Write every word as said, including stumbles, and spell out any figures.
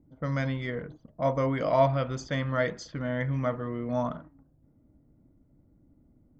for many years, although we all have the same rights to marry whomever we want.